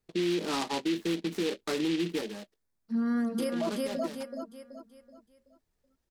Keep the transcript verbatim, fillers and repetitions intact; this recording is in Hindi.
कि हॉबी से कुछ अर्निंग भी किया जाए। हम्म ये तो तुम्हारा ये क्या तो कहना ये है? तो ये तो